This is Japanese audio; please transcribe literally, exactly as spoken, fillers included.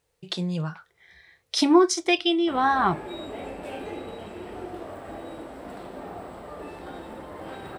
的には気持ち的には